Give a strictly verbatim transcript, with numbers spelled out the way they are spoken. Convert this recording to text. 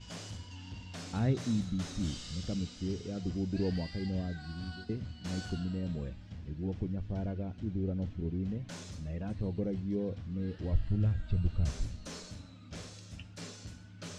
I E B C nĩ kamĩtĩ yathugundĩrwo mwaka-inĩ wa ngiri igĩrĩ na ikũmi na ĩmwe nĩguo kũnyabaraga ithurano bũrũri-inĩ na ĩratongoragio nĩ Wafula Chebukati.